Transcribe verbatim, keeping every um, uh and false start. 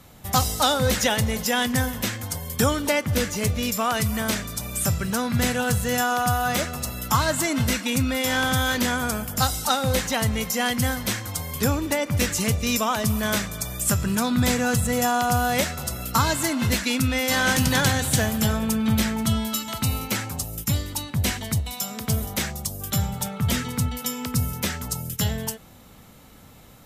ओ ओ जाने जाना ढूंढे तुझे दीवाना, सपनों में रोज आए आ जिंदगी में आना। ओ ओ जाने जाना ढूंढे तुझे दीवाना, सपनों में रोज आए आ जिंदगी में आना सनम।